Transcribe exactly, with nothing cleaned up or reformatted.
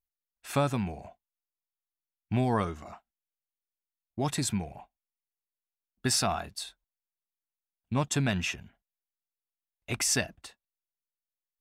Furthermore. Moreover. What is more? Besides. Not to mention. Except.